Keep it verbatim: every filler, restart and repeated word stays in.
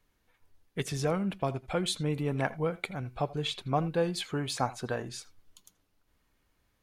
It is owned by the Postmedia Network and published Mondays through Saturdays.